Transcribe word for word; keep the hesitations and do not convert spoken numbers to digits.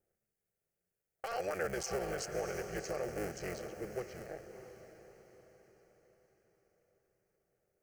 I wonder in this room this morning if you're trying to woo Jesus with what you have.